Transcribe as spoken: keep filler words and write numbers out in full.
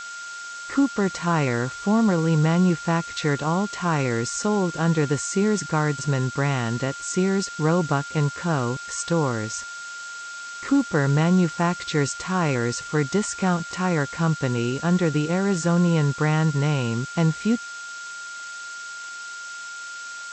Cooper Tire formerly manufactured all tires sold under the Sears Guardsman brand at Sears, Roebuck and Co. stores. Cooper manufactures tires for Discount Tire Company under the Arizonian brand name, and future